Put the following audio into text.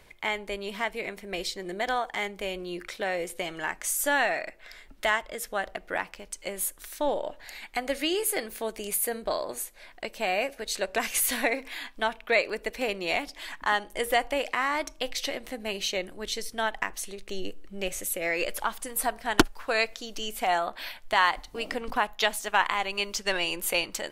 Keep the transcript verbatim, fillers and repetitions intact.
and then you have your information in the middle, and then you close them like so. That is what a bracket is for. And the reason for these symbols, okay, which look like so, not great with the pen yet, um, is that they add extra information which is not absolutely necessary. It's often some kind of quirky detail that we couldn't quite justify adding into the main sentence.